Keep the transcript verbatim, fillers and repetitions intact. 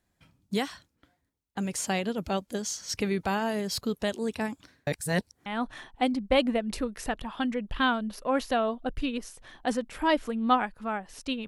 Ja, I'm excited about this. Skal vi bare uh, skyde ballet i gang? Exit. Now, and beg them to accept a hundred pounds or so apiece as a trifling mark of our esteem.